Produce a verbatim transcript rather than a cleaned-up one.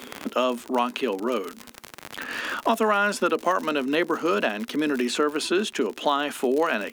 of Rock Hill Road. Authorize the Department of Neighborhood and Community Services to apply for and